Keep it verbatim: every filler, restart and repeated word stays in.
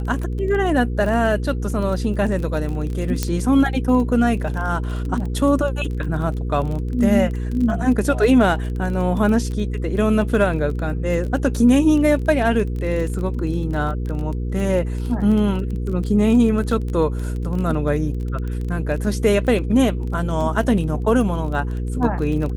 熱海ぐらいだったらちょっとその新幹線とかでも行けるし、そんなに遠くないからあちょうどいいかなとか思って、うん、あなんかちょっと今あのお話聞いてていろんなプランが浮かんで、あと記念品がやっぱりあるってすごくいいなって思って、はい、うん、その記念品もちょっとどんなのがいいか、なんかそしてやっぱりねあの後に残るものがすごくいいのか